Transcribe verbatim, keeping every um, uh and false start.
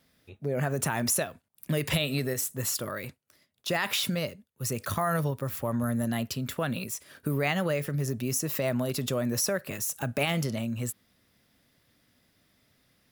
We don't have the time. So let me paint you this, this story. Jack Schmidt was a carnival performer in the nineteen twenties who ran away from his abusive family to join the circus, abandoning his